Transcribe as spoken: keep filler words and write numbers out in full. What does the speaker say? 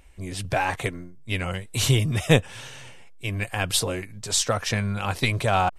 is back and, you know, in in absolute destruction. I think uh,